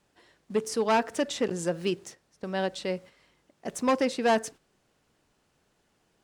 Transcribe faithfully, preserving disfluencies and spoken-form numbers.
בצורה קצת של זווית, זאת אומרת שעצמות הישיבה